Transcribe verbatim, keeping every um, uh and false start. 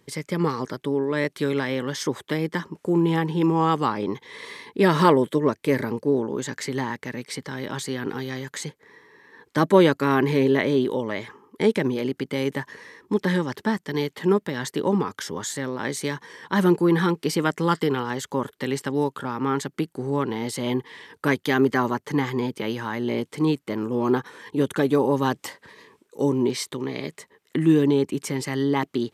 ja maalta tulleet, joilla ei ole suhteita, kunnianhimoa vain, ja halu tulla kerran kuuluisaksi lääkäriksi tai asianajajaksi. Tapojakaan heillä ei ole, eikä mielipiteitä, mutta he ovat päättäneet nopeasti omaksua sellaisia, aivan kuin hankkisivat latinalaiskorttelista vuokraamaansa pikkuhuoneeseen kaikkea, mitä ovat nähneet ja ihailleet niiden luona, jotka jo ovat onnistuneet, lyöneet itsensä läpi